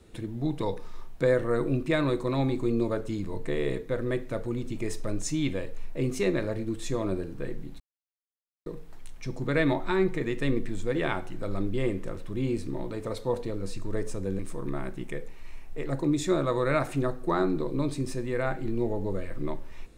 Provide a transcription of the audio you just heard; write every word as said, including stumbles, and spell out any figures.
Tributo per un piano economico innovativo che permetta politiche espansive e insieme alla riduzione del debito. Ci occuperemo anche dei temi più svariati, dall'ambiente al turismo, dai trasporti alla sicurezza delle informatiche, e la Commissione lavorerà fino a quando non si insedierà il nuovo governo.